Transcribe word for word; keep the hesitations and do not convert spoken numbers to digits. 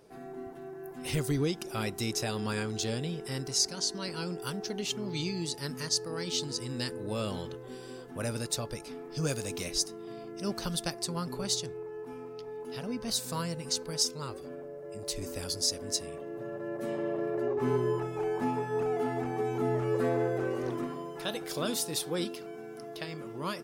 Every week I detail my own journey and discuss my own untraditional views and aspirations in that world. Whatever the topic, whoever the guest, it all comes back to one question. How do we best find and express love in two thousand seventeen? Cut It Close this week came right